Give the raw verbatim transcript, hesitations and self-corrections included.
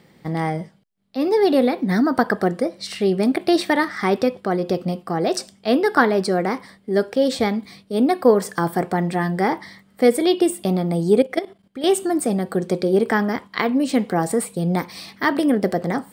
இந்த வீடியோவில் நாம் பார்க்க போகிறது Sri Venkateswara hitech polytechnic college. எந்த காலேஜோட லொக்கேஷன், என்ன கோர்ஸ் ஆஃபர் பண்ணுறாங்க, ஃபெசிலிட்டிஸ் என்னென்ன இருக்குது, பிளேஸ்மெண்ட்ஸ் என்ன கொடுத்துட்டு இருக்காங்க, அட்மிஷன் ப்ராசஸ் என்ன அப்படிங்கிறத பற்றின